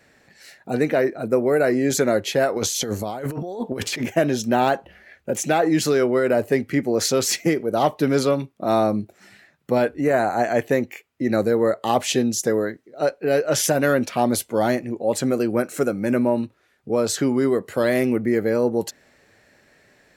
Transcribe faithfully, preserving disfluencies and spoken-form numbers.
I think I the word I used in our chat was survivable, which again is not, that's not usually a word I think people associate with optimism. Um, but yeah, I, I think, you know, there were options. There were a, a center in Thomas Bryant, who ultimately went for the minimum, was who we were praying would be available to